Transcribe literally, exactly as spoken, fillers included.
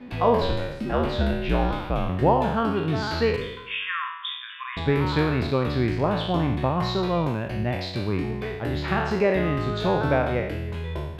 Ultimate Elton John fan. one hundred six. He's been to and he's going to his last one in Barcelona next week. I just had to get him in to talk about the